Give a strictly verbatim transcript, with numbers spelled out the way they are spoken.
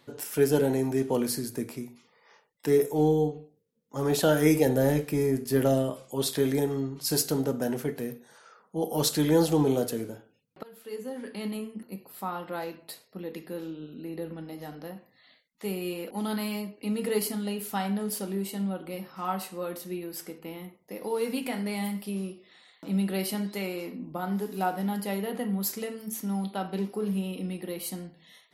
Fraser ਐਨਿਨ ਦੀ policies ਦੇਖੀ ਅਤੇ ਉਹ ਹਮੇਸ਼ਾ ਇਹੀ ਕਹਿੰਦਾ ਹੈ ਕਿ ਜਿਹੜਾ ਆਸਟ੍ਰੇਲੀਅਨ ਸਿਸਟਮ ਦਾ ਬੈਨੀਫਿਟ ਹੈ ਉਹ ਆਸਟ੍ਰੇਲੀਅਨਸ ਨੂੰ ਮਿਲਣਾ ਚਾਹੀਦਾ। ਪਰ ਫਰੇਜ਼ਰ ਐਨਿਨ ਇੱਕ ਫਾਰ ਰਾਈਟ ਪੋਲੀਟੀਕਲ ਲੀਡਰ ਮੰਨਿਆ ਜਾਂਦਾ ਹੈ ਅਤੇ ਉਹਨਾਂ ਨੇ ਇਮੀਗ੍ਰੇਸ਼ਨ ਲਈ ਫਾਈਨਲ ਸੋਲਿਊਸ਼ਨ ਵਰਗੇ ਹਾਰਸ਼ ਵਰਡਸ ਵੀ ਯੂਜ਼ ਕੀਤੇ ਹੈ ਅਤੇ ਉਹ ਇਹ ਵੀ ਕਹਿੰਦੇ ਹੈ ਕਿ ਇਮੀਗ੍ਰੇਸ਼ਨ 'ਤੇ ਬੰਦ ਲਾ ਦੇਣਾ ਚਾਹੀਦਾ ਅਤੇ ਮੁਸਲਿਮਸ ਨੂੰ ਤਾਂ ਬਿਲਕੁਲ ਹੀ ਇਮੀਗ੍ਰੇਸ਼ਨ